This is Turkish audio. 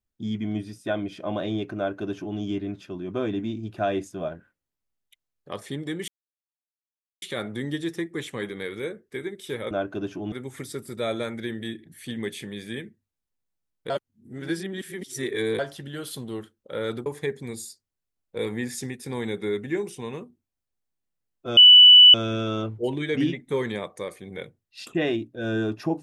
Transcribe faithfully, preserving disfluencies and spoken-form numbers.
iyi bir müzisyenmiş ama en yakın arkadaşı onun yerini çalıyor. Böyle bir hikayesi var. Ya film demişken dün gece tek başımaydım evde. Dedim ki hadi Arkadaşı onu bu fırsatı değerlendireyim, bir film açayım izleyeyim. Ya, Brezilya film e, belki biliyorsundur. E, The Pursuit of Happiness. E, Will Smith'in oynadığı. Biliyor musun onu? Ee, Oğluyla bir birlikte oynuyor hatta filmde. şey e, çok